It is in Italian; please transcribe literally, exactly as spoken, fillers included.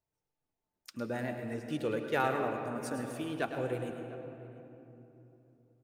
Va bene, nel titolo è chiaro, la rottamazione è finita, ora inizia.